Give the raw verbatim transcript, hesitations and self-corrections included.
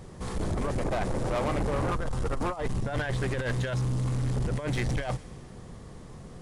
I'm looking back. So I want to go a little bit to the right, so I'm actually going to adjust the bungee strap